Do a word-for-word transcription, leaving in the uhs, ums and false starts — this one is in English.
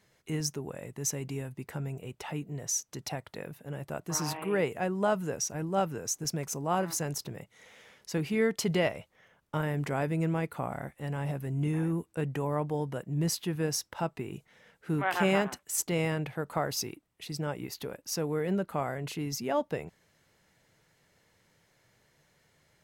is the way, this idea of becoming a tightness detective. And I thought, this right. is great. I love this. I love this. This makes a lot yeah. of sense to me. So here today, I am driving in my car, and I have a new, adorable but mischievous puppy who can't stand her car seat. She's not used to it. So we're in the car, and she's yelping.